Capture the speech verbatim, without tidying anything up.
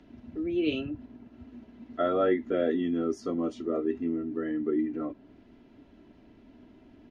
reading. I like that you know so much about the human brain, but you don't